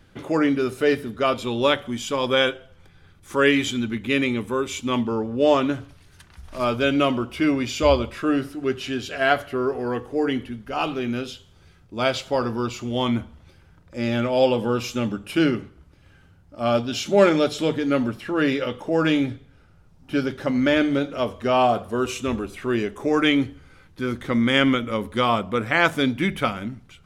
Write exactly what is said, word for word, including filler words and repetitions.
According to the faith of God's elect, we saw that phrase in the beginning of verse number one. Uh, then number two, we saw the truth which is after or according to godliness, last part of verse one and all of verse number two. Uh, this morning, let's look at number three, according to the commandment of God, verse number three, according to the commandment of God, but hath in due time